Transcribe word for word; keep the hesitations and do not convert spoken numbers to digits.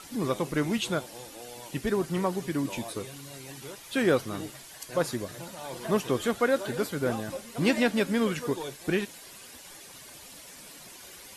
Ну, зато привычно. Теперь вот не могу переучиться. Все ясно. Спасибо. Ну что, все в порядке? До свидания. Нет, нет, нет, минуточку. При...